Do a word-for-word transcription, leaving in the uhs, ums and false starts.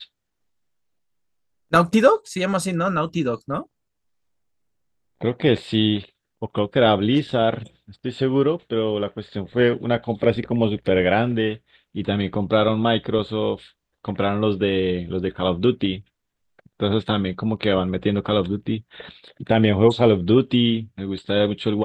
Naughty Dog, se llama así, ¿no? Naughty Dog, ¿no? Creo que sí, o creo que era Blizzard, estoy seguro, pero la cuestión fue una compra así como súper grande y también compraron Microsoft, compraron los de los de Call of Duty, entonces también como que van metiendo Call of Duty. Y también juego Call of Duty, me gusta mucho el